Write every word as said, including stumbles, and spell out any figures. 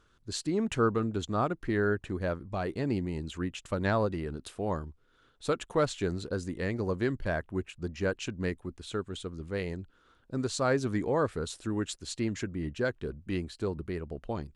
The steam turbine does not appear to have by any means reached finality in its form. Such questions as the angle of impact which the jet should make with the surface of the vane, and the size of the orifice through which the steam should be ejected, being still debatable points.